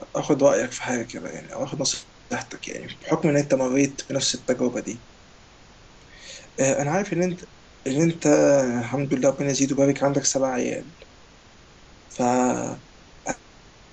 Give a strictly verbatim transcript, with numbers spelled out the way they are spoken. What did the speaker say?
اخد رايك في حاجه كده يعني، او اخد نصيحتك يعني، بحكم ان انت مريت بنفس التجربه دي. آه، انا عارف ان انت ان انت الحمد لله ربنا يزيد ويبارك عندك سبع عيال. ف